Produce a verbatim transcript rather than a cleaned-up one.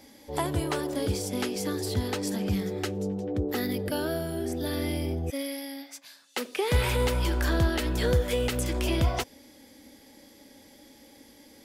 Every word that you say sounds just like him, and it goes like this. We'll get in your car and you'll lead to kiss.